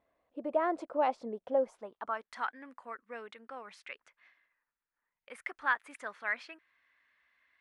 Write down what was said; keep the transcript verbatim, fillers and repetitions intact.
He began to question me closely about Tottenham Court Road and Gower Street. Is Kaplazzi still flourishing?